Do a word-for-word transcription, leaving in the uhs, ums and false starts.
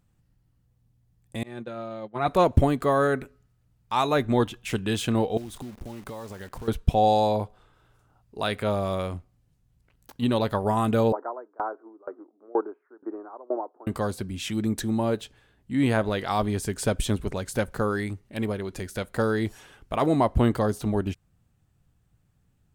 And uh, when I thought point guard, I like more t- traditional old school point guards like a Chris Paul, like a, you know, like a Rondo. Like I like guys who like more distributing. I don't want my point guards to be shooting too much. You have like obvious exceptions with like Steph Curry. Anybody would take Steph Curry, but I want my point guards to more. Dis-